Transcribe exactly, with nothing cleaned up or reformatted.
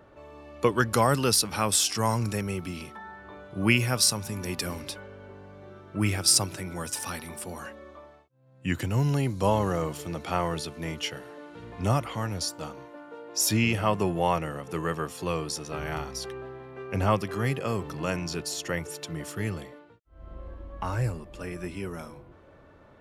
But regardless of how strong they may be, we have something they don't. We have something worth fighting for. You can only borrow from the powers of nature, not harness them. See how the water of the river flows as I ask, and how the great oak lends its strength to me freely. I'll play the hero.